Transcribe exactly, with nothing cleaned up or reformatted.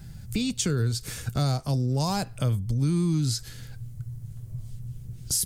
features uh, a lot of blues